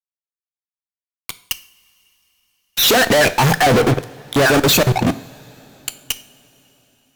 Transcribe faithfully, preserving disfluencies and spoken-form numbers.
Sha ɗaya a haɗa da uku ya zama sha hudu.